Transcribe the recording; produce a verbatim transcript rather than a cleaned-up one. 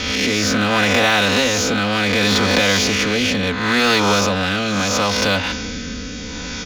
chase, and I want to get out of this, and I want to get into a better situation. It really was allowing myself to